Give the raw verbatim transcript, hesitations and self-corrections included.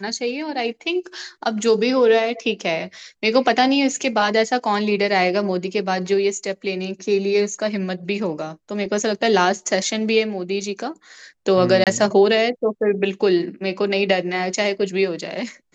चाहिए। और I think अब जो भी हो रहा है ठीक है। मेरे को पता नहीं है इसके बाद ऐसा कौन लीडर आएगा मोदी के बाद जो ये स्टेप लेने के लिए उसका हिम्मत भी होगा। तो मेरे को ऐसा लगता है लास्ट सेशन भी है मोदी जी का। तो अगर ऐसा हम्म। हो रहा है तो फिर बिल्कुल मेरे को नहीं डरना है, चाहे कुछ भी हो जाए।